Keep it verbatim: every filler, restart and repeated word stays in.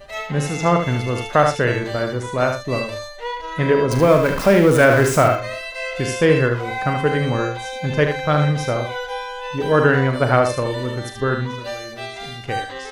Missus Hawkins was prostrated by this last blow, and it was well that Clay was at her side, to stay her with comforting words, and take upon himself the ordering of the household with its burdens of labors and cares.